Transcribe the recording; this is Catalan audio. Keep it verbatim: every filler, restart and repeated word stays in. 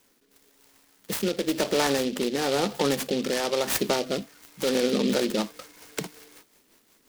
És una petita plana inclinada on es conreava la civada, d'on el nom del lloc.